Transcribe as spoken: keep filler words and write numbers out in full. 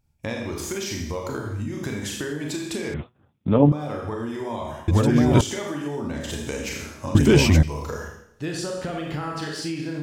And with Fishing Booker, you can experience it too, no matter where you are. It's where you discover your next adventure on Fishing Booker. This upcoming concert season,